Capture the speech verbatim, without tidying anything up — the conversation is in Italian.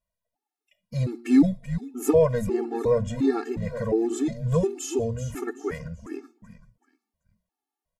In più, zone di emorragia e necrosi non sono infrequenti.